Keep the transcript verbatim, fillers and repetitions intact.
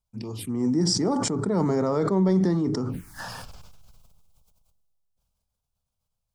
dos mil dieciocho creo, me gradué con veinte añitos.